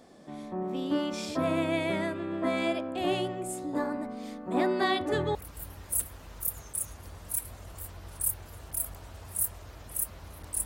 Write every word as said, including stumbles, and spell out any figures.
Vi känner ängslan, men är två.